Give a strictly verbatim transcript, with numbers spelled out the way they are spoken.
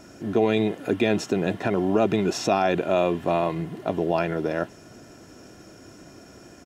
going against and, and kind of rubbing the side of, um, of the liner there.